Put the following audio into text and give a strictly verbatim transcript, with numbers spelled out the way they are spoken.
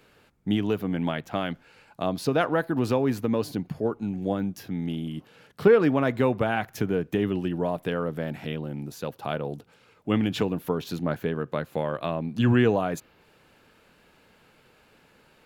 me live them in my time. Um, so that record was always the most important one to me. Clearly, when I go back to the David Lee Roth era, Van Halen, the self-titled, Women and Children First is my favorite by far. Um, you realize